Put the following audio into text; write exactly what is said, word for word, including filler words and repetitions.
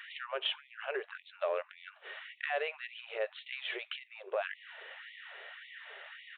You're much when you're a hundred thousand dollar man, adding that he had stage three kidney and bladder.